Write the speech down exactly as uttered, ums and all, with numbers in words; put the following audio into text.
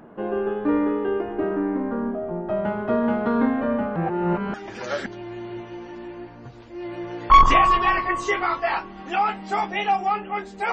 Der ist American Schiff auf der Nord-Torpedo One und Two!